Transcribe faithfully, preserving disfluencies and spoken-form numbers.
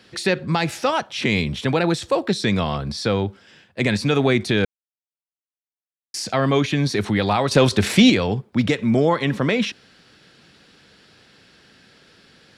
except my thought changed and what I was focusing on. So again, it's another way to our emotions. If we allow ourselves to feel, we get more information.